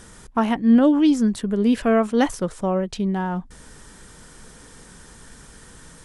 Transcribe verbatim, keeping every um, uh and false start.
I had no reason to believe her of less authority now.